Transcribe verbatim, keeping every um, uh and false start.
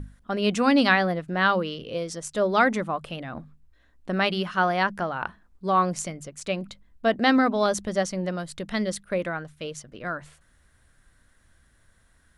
On the adjoining island of Maui is a still larger volcano, the mighty Haleakala, long since extinct, but memorable as possessing the most stupendous crater on the face of the Earth.